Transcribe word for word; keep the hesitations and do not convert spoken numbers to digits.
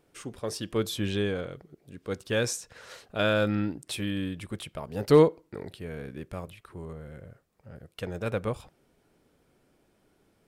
choux principaux de sujets euh, du podcast. Euh, tu, du coup, tu pars bientôt. Donc, euh, départ du coup euh, au Canada d'abord.